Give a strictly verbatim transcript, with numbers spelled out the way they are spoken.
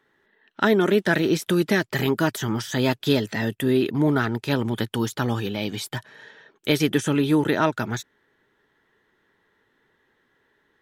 Aino Ritari istui teatterin katsomossa ja kieltäytyi munan kelmutetuista lohileivistä. Esitys oli juuri alkamassa.